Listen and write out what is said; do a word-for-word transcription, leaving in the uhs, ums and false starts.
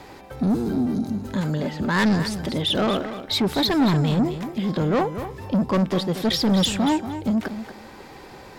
Mm, amb les mans, tresor. Si ho fas amb la ment, el dolor, en comptes de fer-se més suau, encara